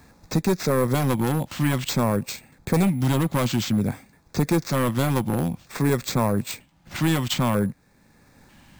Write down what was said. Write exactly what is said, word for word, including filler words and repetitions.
Tickets are available free of charge. 표는 무료로 구할 수 있습니다. Tickets are available free of charge. Free of charge.